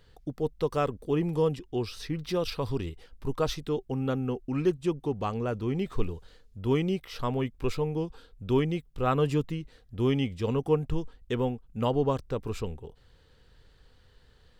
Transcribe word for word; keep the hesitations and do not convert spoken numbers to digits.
উপত্যকার করিমগঞ্জ ও শিলচর শহরে প্রকাশিত অন্যান্য উল্লেখযোগ্য বাংলা দৈনিক হল, দৈনিক সাময়িক প্রসঙ্গ, দৈনিক প্রাণজ্যোতি, দৈনিক জনকণ্ঠ এবং নববার্তা প্রসঙ্গ।